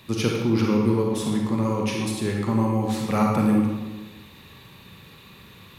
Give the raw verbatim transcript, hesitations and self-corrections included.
V začiatku už robil, lebo som vykonával činnosti ekonómov, vrátane